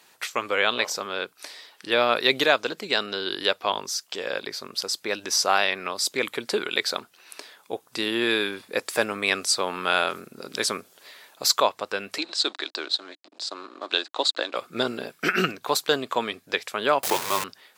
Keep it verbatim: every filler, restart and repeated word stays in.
från början liksom. Jag, jag grävde lite grann i japansk liksom, så här, speldesign och spelkultur liksom. Och det är ju ett fenomen som eh, liksom har skapat en till subkultur som, som har blivit cosplayen då. Men eh, cosplayen kommer ju inte direkt från Japan, men